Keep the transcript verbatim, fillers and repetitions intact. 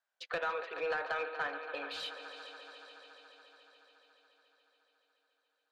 çıkaran filmlerden bir tanesiymiş.